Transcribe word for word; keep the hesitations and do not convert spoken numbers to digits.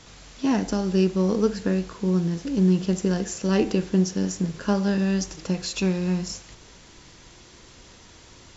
yeah, it's all labeled. It looks very cool, and, and you can see like slight differences in the colors, the textures.